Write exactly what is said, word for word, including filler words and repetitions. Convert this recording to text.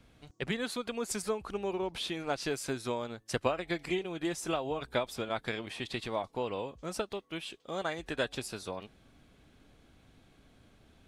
E bine, suntem în sezon cu numărul opt și în acest sezon se pare că Greenwood este la World Cup, să vedem dacă reușește ceva acolo, însă totuși, înainte de acest sezon,